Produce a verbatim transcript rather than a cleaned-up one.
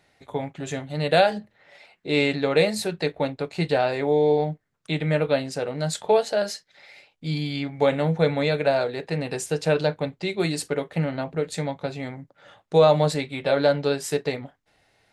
Conclusión general, eh, Lorenzo, te cuento que ya debo irme a organizar unas cosas y bueno, fue muy agradable tener esta charla contigo y espero que en una próxima ocasión podamos seguir hablando de este tema.